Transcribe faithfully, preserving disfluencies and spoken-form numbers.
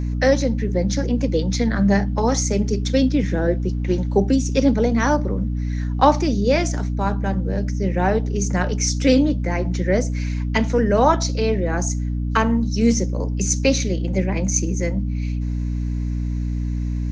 urgent provincial intervention on the R seventy twenty road between Koppies, Edenville and Heilbron. After years of pipeline work, the road is now extremely dangerous and for large areas unusable, especially in the rain season.